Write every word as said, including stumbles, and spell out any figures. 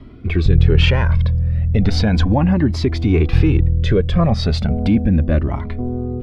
enters into a shaft and descends one hundred sixty-eight feet to a tunnel system deep in the bedrock.